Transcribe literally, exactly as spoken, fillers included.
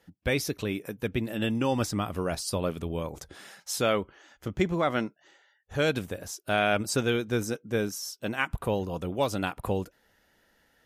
basically there've been an enormous amount of arrests all over the world. So for people who haven't heard of this, um, so there, there's there's an app called, or there was an app called